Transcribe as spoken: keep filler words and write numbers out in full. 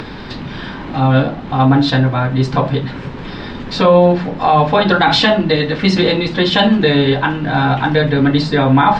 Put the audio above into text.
uh, uh, mention about this topic. So uh, for introduction, the, the fishery administration, the un, uh, under the Ministry of Mouth,